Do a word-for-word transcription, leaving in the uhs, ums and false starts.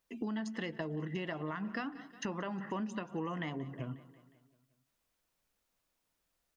Una estreta gorgera blanca sobre un fons de color neutre.